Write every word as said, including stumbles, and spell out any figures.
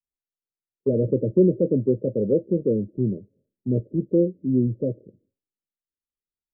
La vegetación está compuesta por bosques de encino, mezquite y huizache.